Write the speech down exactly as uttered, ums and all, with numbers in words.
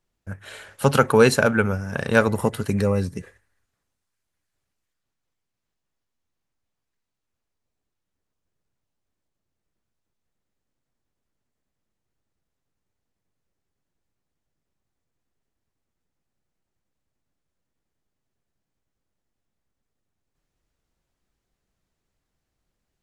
فترة كويسة قبل ما ياخدوا خطوة الجواز دي.